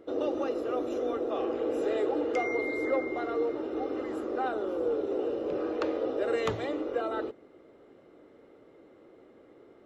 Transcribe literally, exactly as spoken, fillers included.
Segunda posición para Domingo Cristal. Tremenda la